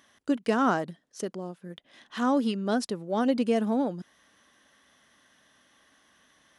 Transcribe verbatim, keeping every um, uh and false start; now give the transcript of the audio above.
"Good God," said Lawford, "how he must have wanted to get home!"